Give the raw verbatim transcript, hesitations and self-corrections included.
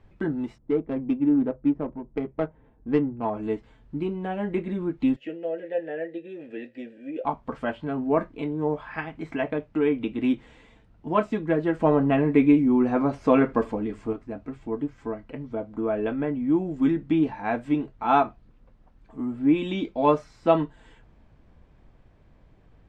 mistake a degree with a piece of paper with knowledge. The nano degree will teach you knowledge, and nano degree will give you a professional work in your hand. It's like a trade degree. Once you graduate from a nano degree, you will have a solid portfolio. For example, for the front end web development, you will be having a really awesome